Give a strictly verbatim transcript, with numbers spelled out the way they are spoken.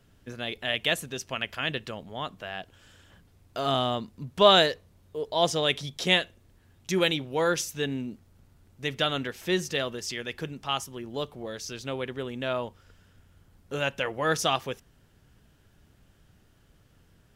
And I, I guess at this point I kind of don't want that. Um, but also, like, he can't do any worse than they've done under Fizdale this year. They couldn't possibly look worse. There's no way to really know that they're worse off with